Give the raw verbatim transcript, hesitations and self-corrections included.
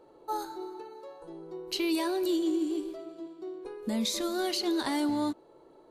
只要你能说声爱我。